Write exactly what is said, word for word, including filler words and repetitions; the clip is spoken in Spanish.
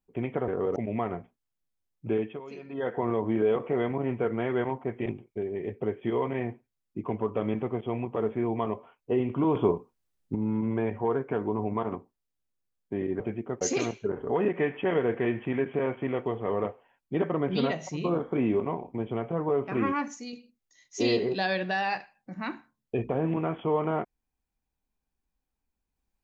tienen características como humanas. De hecho, hoy en Sí, día con los videos que vemos en internet, vemos que tienen eh, expresiones y comportamientos que son muy parecidos a humanos, e incluso mm, mejores que algunos humanos. Sí, la típica que me sí, interesa. Oye, qué chévere que en Chile sea así la cosa, ¿verdad? Mira, pero mencionaste mira, algo del sí. frío, ¿no? Mencionaste algo del frío. Ajá, sí. Sí, Eh, la verdad, ajá. estás en una zona